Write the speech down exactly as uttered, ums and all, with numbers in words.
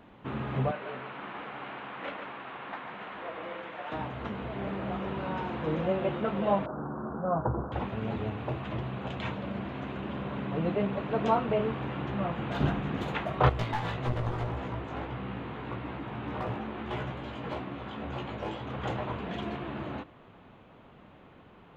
Yung itlog mo. No. Ano din itlog mo, Ben? No.